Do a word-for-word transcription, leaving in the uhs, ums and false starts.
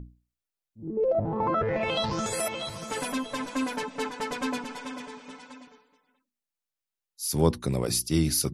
Сводка новостей с